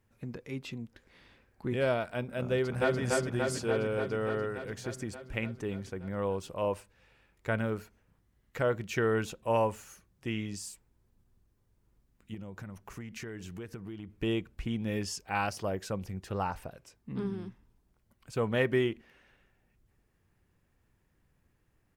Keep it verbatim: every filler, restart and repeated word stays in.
in the ancient Greek. Yeah, and, and uh, they even have these, have these uh, there exist these paintings, like murals, of kind of caricatures of these, you know, kind of creatures with a really big penis as like something to laugh at. Mm-hmm. So maybe